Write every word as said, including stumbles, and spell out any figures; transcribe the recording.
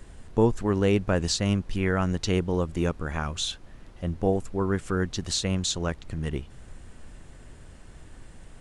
Both were laid by the same peer on the table of the upper house, and both were referred to the same select committee.